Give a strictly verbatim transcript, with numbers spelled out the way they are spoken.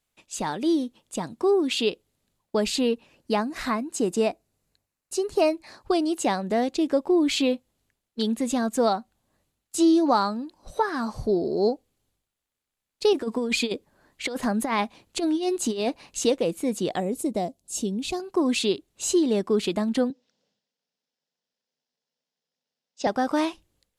小丽讲故事，我是杨涵姐姐。今天为你讲的这个故事，名字叫做《鸡王画虎》。这个故事收藏在郑渊洁写给自己儿子的情商故事系列故事当中。小乖乖，